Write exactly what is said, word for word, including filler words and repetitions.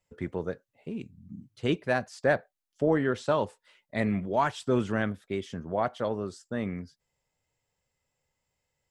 people that, hey, take that step for yourself and watch those ramifications, watch all those things.